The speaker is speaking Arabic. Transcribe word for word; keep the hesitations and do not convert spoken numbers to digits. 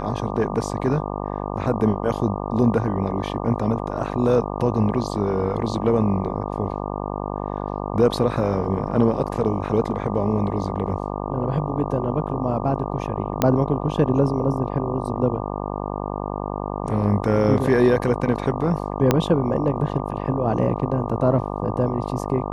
عشر دقايق بس كده لحد ما ياخد لون ذهبي من على الوش، يبقى انت عملت احلى طاجن رز رز بلبن فل. ده بصراحه انا من اكتر الحلويات اللي بحبها عموما الرز بلبن. انا بحبه جدا، انا باكله مع بعد الكشري، بعد ما اكل الكشري لازم انزل حلو رز بلبن. اه انت في اي اكلات تانية بتحبها؟ يا باشا بما انك داخل في الحلو عليا كده، انت تعرف تعمل تشيز كيك؟